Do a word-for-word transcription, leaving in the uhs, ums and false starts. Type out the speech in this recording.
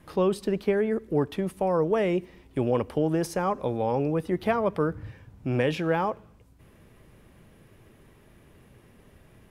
close to the carrier or too far away, you'll want to pull this out along with your caliper, measure out